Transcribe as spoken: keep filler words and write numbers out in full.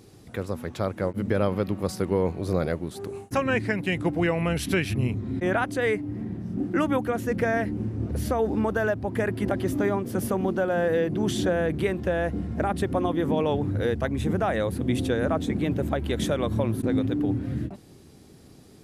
Każda fajczarka wybiera według własnego uznania gustu. Co najchętniej kupują mężczyźni? Raczej lubią klasykę. Są modele pokerki takie stojące, są modele dłuższe, gięte. Raczej panowie wolą, tak mi się wydaje osobiście, raczej gięte fajki jak Sherlock Holmes, tego typu.